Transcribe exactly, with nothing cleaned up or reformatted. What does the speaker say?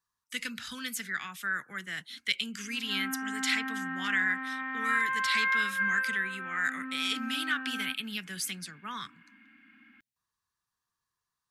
the components of your offer or the, the ingredients or the type of water or the type of marketer you are, or it may not be that any of those things are wrong.